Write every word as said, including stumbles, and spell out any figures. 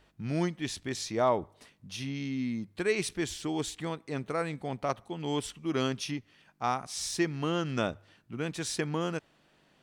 muito especial de três pessoas que entraram em contato conosco durante a semana. Durante a semana,